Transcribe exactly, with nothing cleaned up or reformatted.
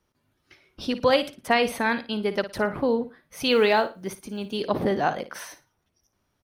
He played Tyson in the "Doctor Who" serial "Destiny of the Daleks".